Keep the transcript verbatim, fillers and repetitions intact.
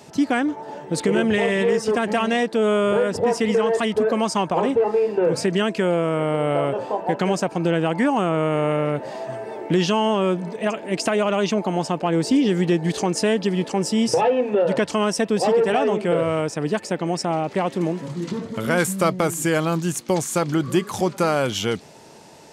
Quand même, parce que même les, les sites internet euh, spécialisés en trail et tout commencent à en parler. Donc c'est bien que, euh, qu'elle commence à prendre de l'envergure. Euh, les gens euh, extérieurs à la région commencent à en parler aussi. J'ai vu des, du trente-sept, j'ai vu du trente-six, du quatre-vingt-sept aussi qui était là. Donc euh, ça veut dire que ça commence à plaire à tout le monde. Reste à passer à l'indispensable décrotage.